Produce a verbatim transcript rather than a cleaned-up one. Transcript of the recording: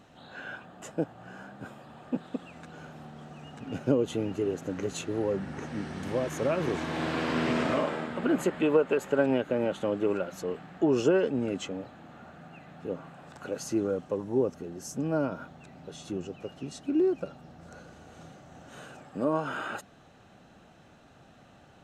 Очень интересно, для чего два сразу? Но, в принципе, в этой стране, конечно, удивляться уже нечему. Все, красивая погодка, весна, почти уже практически лето. Но